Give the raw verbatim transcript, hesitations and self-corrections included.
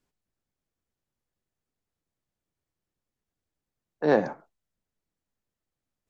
É,